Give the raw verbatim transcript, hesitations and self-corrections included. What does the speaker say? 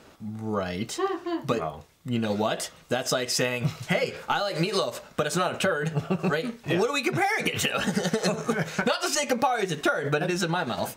Right. But oh. you know what? That's like saying, hey, I like meatloaf, but it's not a turd, right? Yeah. What are we comparing it to? Not to say Campari is a turd, but it is in my mouth.